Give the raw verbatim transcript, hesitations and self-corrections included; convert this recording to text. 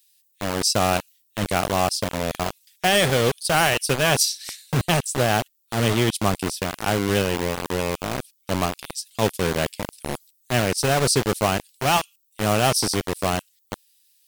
and we saw it and got lost on the way home. Anywho, so all right, so that's that's that. I'm a huge Monkees fan. I really, really, really love the Monkees. Hopefully that came through. Anyway, so that was super fun. Well, you know what else is super fun?